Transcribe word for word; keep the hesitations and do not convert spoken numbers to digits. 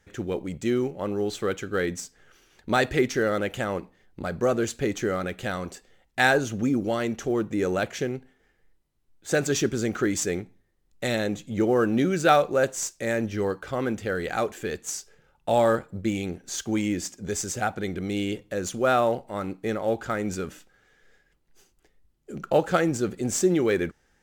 to what we do on Rules for Retrogrades, my Patreon account, my brother's Patreon account, as we wind toward the election, censorship is increasing, and your news outlets and your commentary outfits are being squeezed. This is happening to me as well on in all kinds of all kinds of insinuated